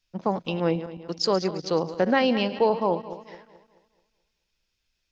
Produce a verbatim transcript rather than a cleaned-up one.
风因为不做就不做，等那一年过后，